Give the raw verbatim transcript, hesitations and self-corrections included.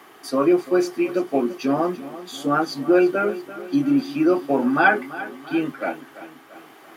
El episodio fue escrito por John Swartzwelder y dirigido por Mark Kirkland.